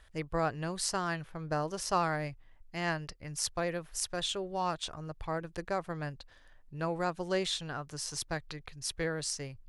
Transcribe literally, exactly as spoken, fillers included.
They brought no sign from Baldassare, and, in spite of special watch on the part of the government, no revelation of the suspected conspiracy.